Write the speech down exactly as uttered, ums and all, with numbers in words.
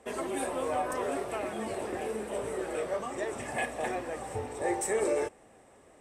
Take two.